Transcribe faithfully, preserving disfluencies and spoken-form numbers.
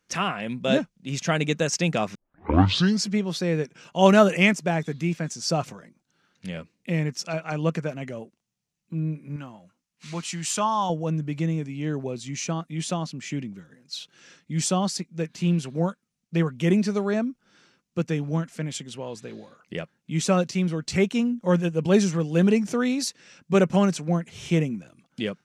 time, but yeah. he's trying to get that stink off. I've seen some people say that, oh, now that Ant's back, the defense is suffering. Yeah. And it's I, I look at that and I go, no. What you saw when the beginning of the year was you saw, you saw some shooting variance. You saw that teams weren't, they were getting to the rim, but they weren't finishing as well as they were. Yep. You saw that teams were taking, or the, the Blazers were limiting threes, but opponents weren't hitting them. Yep.